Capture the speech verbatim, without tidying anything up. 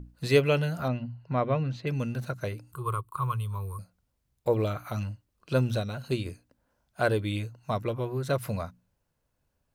जेब्लानो आं माबा मोनसे मोन्नो थाखाय गोब्राब खामानि मावो, अब्ला आं लोमजाना होयो आरो बेयो माब्लाबाबो जाफुङा।